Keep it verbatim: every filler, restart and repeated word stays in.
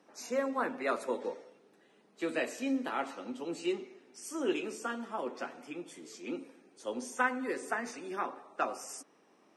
千万不要错过，就在新达城中心四零三号展厅举行，从三月三十一号到四。